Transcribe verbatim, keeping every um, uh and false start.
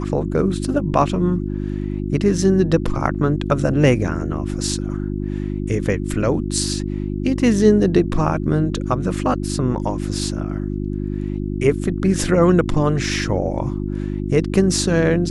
bottle goes to the bottom, it is in the department of the Lagan officer. If it floats, it is in the department of the flotsam officer. If it be thrown upon shore, it concerns